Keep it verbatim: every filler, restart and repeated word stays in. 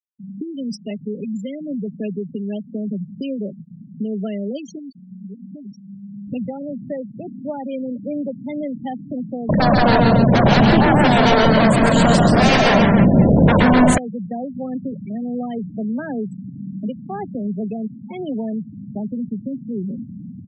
Food inspector examined the Fredericton restaurant and cleared it. No violations. McDonald's says it brought in an independent pest control says it does want to analyze the mouse, and it cautions against anyone wanting to conclude it.